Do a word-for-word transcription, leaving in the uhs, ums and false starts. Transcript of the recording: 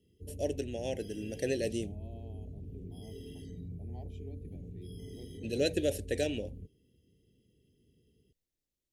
في ارض المعارض، المكان القديم. اه ارض المعارض حصل، انا ما اعرفش دلوقتي بقى فين، هو دلوقتي دلوقتي بقى في التجمع.